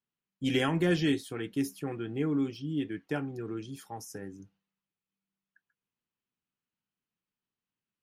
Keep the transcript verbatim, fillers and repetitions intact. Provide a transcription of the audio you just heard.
Il est engagé sur les questions de néologie et de terminologie française.